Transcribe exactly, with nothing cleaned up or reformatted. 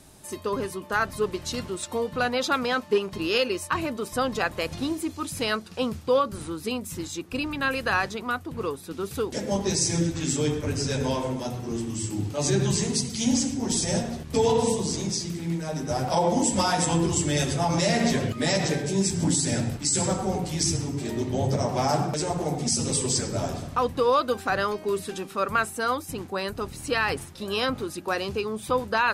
Citou resultados obtidos com o planejamento, dentre eles a redução de até quinze por cento em todos os índices de criminalidade em Mato Grosso do Sul. O que aconteceu de dezoito para dezenove no Mato Grosso do Sul? Nós reduzimos quinze por cento todos os índices de criminalidade, alguns mais, outros menos. Na média, média quinze por cento. Isso é uma conquista do quê? Do bom trabalho, mas é uma conquista da sociedade. Ao todo, farão o curso de formação cinquenta oficiais, quinhentos e quarenta e um soldados,